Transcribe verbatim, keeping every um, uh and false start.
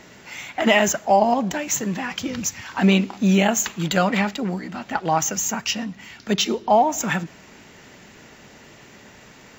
And as all Dyson vacuums, I mean, yes, you don't have to worry about that loss of suction, but you also have